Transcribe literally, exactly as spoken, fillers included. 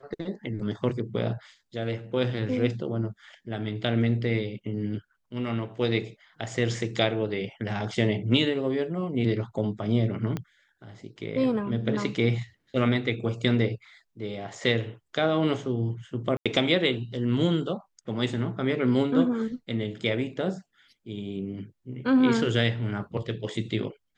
en lo mejor que pueda. Ya después el Sí, resto, bueno, lamentablemente en- uno no puede hacerse cargo de las acciones ni del gobierno ni de los compañeros, ¿no? Así que sí, no, me parece no. que es solamente cuestión de, de hacer cada uno su, su parte, cambiar el, el mundo, como dicen, ¿no? Cambiar el mundo Ujú, en el que habitas y eso ujú. ya es un aporte positivo.